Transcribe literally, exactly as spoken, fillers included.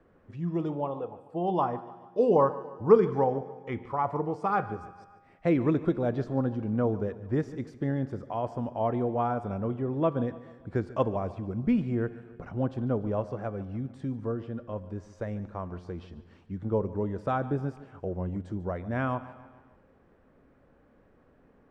if you really want to live a full life or really grow a profitable side business. Hey, really quickly, I just wanted you to know that this experience is awesome audio-wise, and I know you're loving it because otherwise you wouldn't be here, but I want you to know we also have a YouTube version of this same conversation. You can go to Grow Your Side Business over on YouTube right now.